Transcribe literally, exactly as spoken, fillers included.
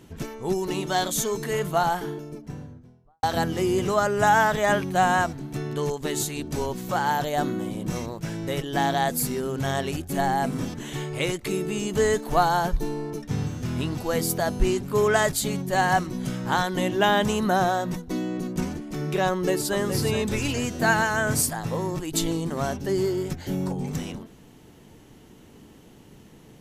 universo che va parallelo alla realtà, dove si può fare a meno della razionalità, e chi vive qua in questa piccola città ha nell'anima grande sensibilità. Stavo vicino a te come